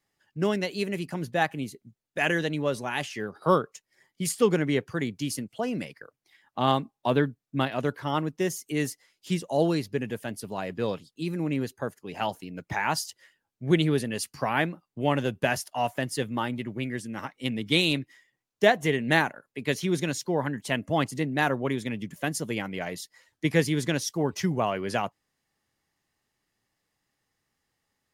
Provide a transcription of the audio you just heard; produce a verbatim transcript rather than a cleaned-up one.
knowing that even if he comes back and he's better than he was last year, hurt, he's still going to be a pretty decent playmaker. Um, other, my other con with this is he's always been a defensive liability, even when he was perfectly healthy in the past. When he was in his prime, one of the best offensive-minded wingers in the in the game, that didn't matter because he was going to score one hundred ten points. It didn't matter what he was going to do defensively on the ice because he was going to score two while he was out.